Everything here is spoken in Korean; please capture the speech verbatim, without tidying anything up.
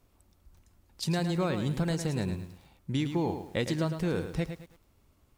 지난 일월 인터넷에는 미국 애즐런트 텍